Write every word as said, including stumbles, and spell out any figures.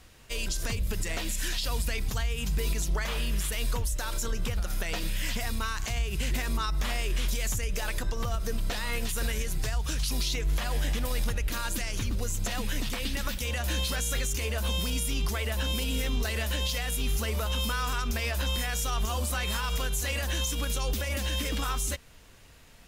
Fade for days, shows they played, biggest raves, ain't gon' stop till he get the fame. M I A, M I pay, yeah, say got a couple of them things under his belt. True shit felt, and only played the cards that he was dealt. Game navigator, dressed like a skater, Wheezy greater, me him later, jazzy flavor, mile high mayor, pass off hoes like hot potato, super dope beta, hip hop.